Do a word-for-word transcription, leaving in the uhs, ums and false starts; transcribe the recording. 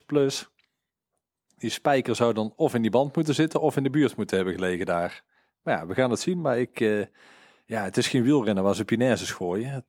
Plus, die spijker zou dan of in die band moeten zitten of in de buurt moeten hebben gelegen daar. Maar ja, we gaan het zien. Maar ik, uh, ja, het is geen wielrennen waar ze pinaises gooien.